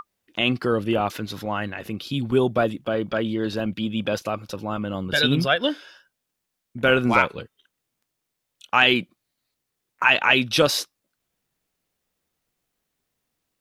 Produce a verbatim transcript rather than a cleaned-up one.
anchor of the offensive line. I think he will, by the, by by year's end, be the best offensive lineman on the Better team. Better than Zeitler? Better than wow. Zeitler. I, I, I just,